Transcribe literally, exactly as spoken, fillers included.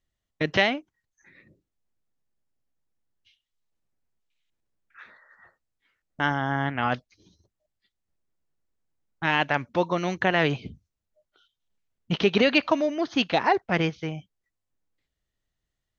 ¿Cachai? Ah, no. Ah, tampoco nunca la vi. Es que creo que es como un musical, parece.